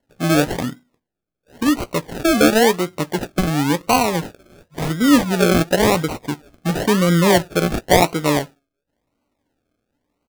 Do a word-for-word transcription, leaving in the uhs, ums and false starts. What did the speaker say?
летом. Слышка всюду радуется костыми металлов, взвизгивая от радости, машина ног раскатывала.